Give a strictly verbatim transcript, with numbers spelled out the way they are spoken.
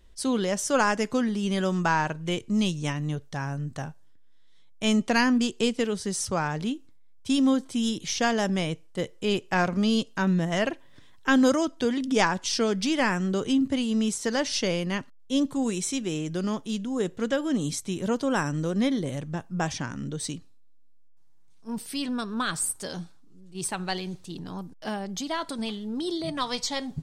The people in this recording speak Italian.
sulle assolate colline lombarde negli anni Ottanta. Entrambi eterosessuali, Timothée Chalamet e Armie Hammer hanno rotto il ghiaccio girando in primis la scena in cui si vedono i due protagonisti rotolando nell'erba baciandosi. Un film must di San Valentino, eh, girato nel millenovecentottantaquattro,